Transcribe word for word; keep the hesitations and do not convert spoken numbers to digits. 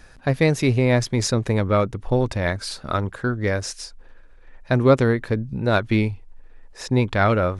I fancy he asked me something about the poll tax on Kurguests, and whether it could not be sneaked out of.